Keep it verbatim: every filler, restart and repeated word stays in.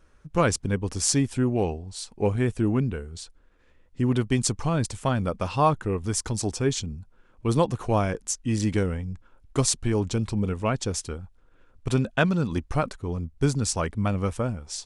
Had Bryce been able to see through walls or hear through windows, he would have been surprised to find that the Harker of this consultation was not the quiet, easygoing, gossipy old gentleman of Wrychester, but an eminently practical and businesslike man of affairs.